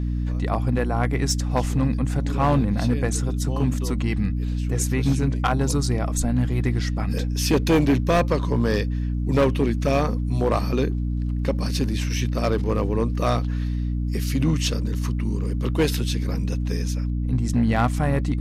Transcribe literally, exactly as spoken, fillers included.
die auch in der Lage ist, Hoffnung und Vertrauen in eine bessere Zukunft zu geben. Deswegen sind alle so sehr auf seine Rede gespannt. Si attende il Papa come un'autorità morale capace di suscitare buona volontà e fiducia nel futuro, e per questo c'è grande attesa. In diesem Jahr feiert die